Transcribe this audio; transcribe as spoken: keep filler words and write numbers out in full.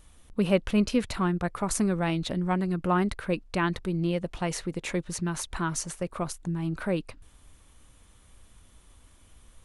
We had plenty of time by crossing a range and running a blind creek down to be near the place where the troopers must pass as they crossed the main creek.